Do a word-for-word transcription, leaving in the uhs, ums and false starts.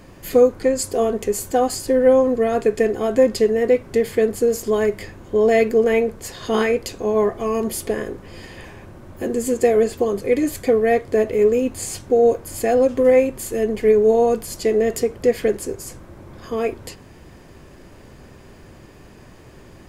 focused on testosterone rather than other genetic differences like leg length, height, or arm span. And this is their response. It is correct that elite sport celebrates and rewards genetic differences. Height.